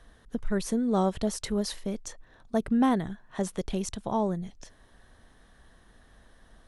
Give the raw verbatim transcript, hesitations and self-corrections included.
The person loved as to us fit, like manna has the taste of all in it.